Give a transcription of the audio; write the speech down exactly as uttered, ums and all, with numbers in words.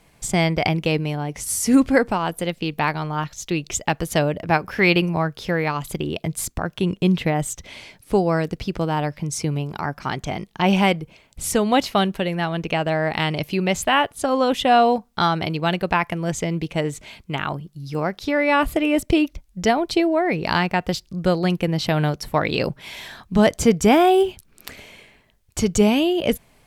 and gave me like super positive feedback on last week's episode about creating more curiosity and sparking interest for the people that are consuming our content. I had so much fun putting that one together. And if you missed that solo show um, and you want to go back and listen because now your curiosity is piqued, don't you worry. I got the, sh- the link in the show notes for you. But today, today is